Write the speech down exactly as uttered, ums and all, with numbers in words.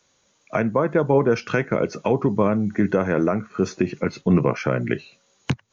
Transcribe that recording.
Ein Weiterbau der Strecke als Autobahn gilt daher langfristig als unwahrscheinlich.